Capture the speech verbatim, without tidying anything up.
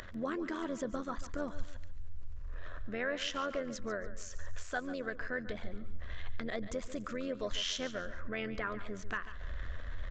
One God is above us both. Vereshchagin's words suddenly recurred to him, and a disagreeable shiver ran down his back.